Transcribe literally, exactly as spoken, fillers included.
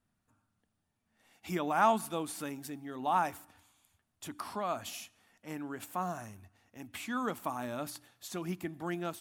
He allows those things in your life to crush and refine and purify us so He can bring us